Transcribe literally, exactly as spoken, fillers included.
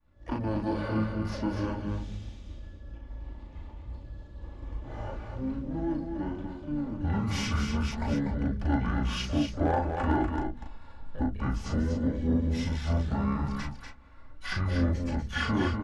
Before the rules is removed, she was to check